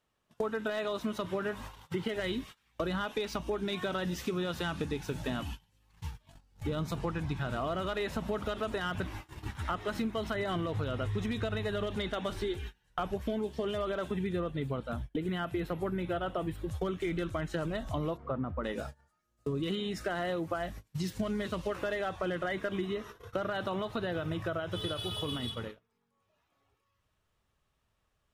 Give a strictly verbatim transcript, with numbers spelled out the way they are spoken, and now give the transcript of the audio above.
Supported रहेगा उसमें supported दिखेगा ही, और यहाँ पे सपोर्ट नहीं कर रहा है जिसकी वजह से यहाँ पे देख सकते हैं आप ये अनसपोर्टेड दिखा रहा है। और अगर ये सपोर्ट करता तो यहाँ पे आपका सिंपल सा ये अनलॉक हो जाता, कुछ भी करने की जरूरत नहीं था, बस ये आपको फोन को खोलने वगैरह कुछ भी जरूरत नहीं पड़ता। लेकिन यहाँ पे ये सपोर्ट नहीं कर रहा तो अब इसको खोल के आइडियल पॉइंट से हमें अनलॉक करना पड़ेगा। तो यही इसका है उपाय। जिस फोन में सपोर्ट करेगा आप पहले ट्राई कर लीजिए, कर रहा है तो अनलॉक हो जाएगा, नहीं कर रहा है तो फिर आपको खोलना ही पड़ेगा।